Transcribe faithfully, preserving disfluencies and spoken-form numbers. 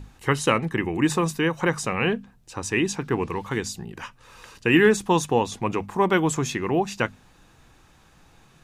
결산 그리고 우리 선수들의 활약상을 자세히 살펴보도록 하겠습니다. 자, 일요일 스포츠 스포츠 먼저 프로배구 소식으로 시작.